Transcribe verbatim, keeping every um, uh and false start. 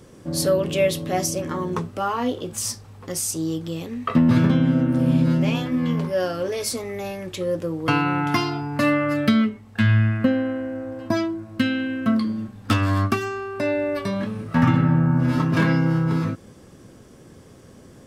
Soldiers passing on by, it's a C again. Then you go listening to the wind.